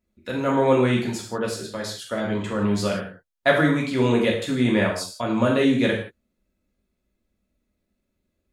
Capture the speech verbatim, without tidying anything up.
The number one way you can support us is by subscribing to our newsletter. Every week you only get two emails. On Monday you get a